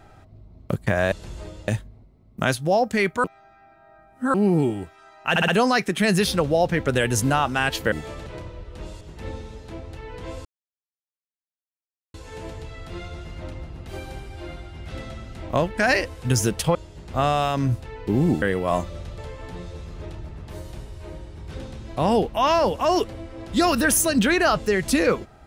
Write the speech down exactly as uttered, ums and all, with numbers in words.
Okay. Nice wallpaper. Ooh. I, I don't like the transition to wallpaper there. It does not match very well. Okay. Does the toy... Um... Ooh. Very well. Oh, oh, oh! Yo, there's Slendrina up there, too!